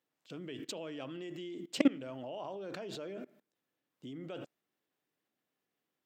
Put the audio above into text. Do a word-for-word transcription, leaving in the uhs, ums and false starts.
準備再飲呢啲清涼可口嘅溪水啦，點不